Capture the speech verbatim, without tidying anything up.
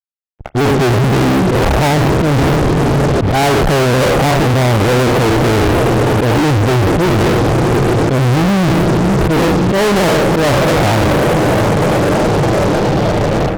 This is the constant bipolar up and down roller coaster that is the truth. And we put so much stress on it.